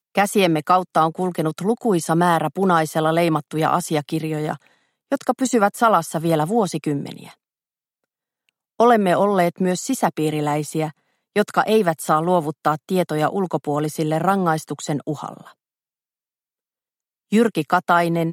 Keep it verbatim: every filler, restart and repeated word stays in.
Käsiemme kautta on kulkenut lukuisa määrä punaisella leimattuja asiakirjoja, jotka pysyvät salassa vielä vuosikymmeniä. Olemme olleet myös sisäpiiriläisiä, jotka eivät saa luovuttaa tietoja ulkopuolisille rangaistuksen uhalla. Jyrki Katainen